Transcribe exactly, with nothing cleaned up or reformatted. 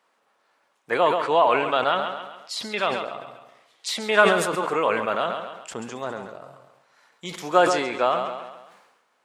내가 그와 얼마나 친밀한가, 친밀하면서도 그를 얼마나 존중하는가. 이 두 가지가